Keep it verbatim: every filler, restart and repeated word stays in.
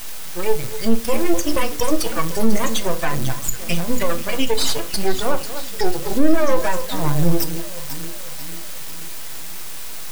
and guaranteed identical to natural ganja, and they're ready to ship to your door. The owner of that farm knows